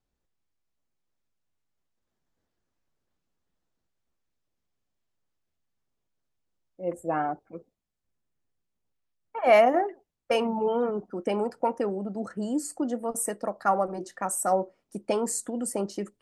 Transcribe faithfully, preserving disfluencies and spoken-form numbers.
Exato. É, tem muito, tem muito conteúdo do risco de você trocar uma medicação que tem estudo científico